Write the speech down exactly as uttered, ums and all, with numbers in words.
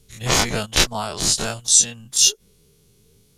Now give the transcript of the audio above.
Michigan's milestone since